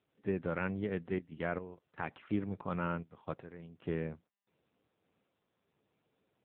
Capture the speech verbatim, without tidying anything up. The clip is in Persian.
دارن یه عده دیگر رو تکفیر میکنن به خاطر اینکه